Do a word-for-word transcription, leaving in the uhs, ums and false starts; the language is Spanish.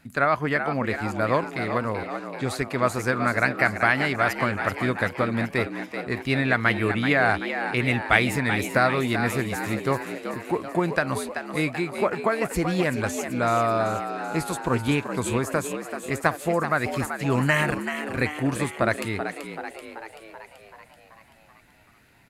Trabajo ya como legislador, que bueno, yo sé que vas a hacer una gran campaña y vas con el partido que actualmente eh, tiene la mayoría en el país, en el estado y en ese distrito. Cu cuéntanos, eh, cu ¿cuáles serían las, la, estos proyectos o estas, esta forma de gestionar recursos para que